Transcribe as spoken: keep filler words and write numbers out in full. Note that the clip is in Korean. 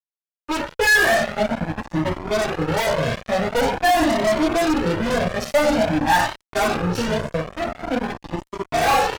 시험이 됩니다. 그럼 음식을